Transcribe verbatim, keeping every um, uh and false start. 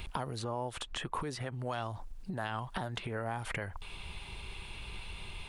I resolved to quiz him well, now and hereafter.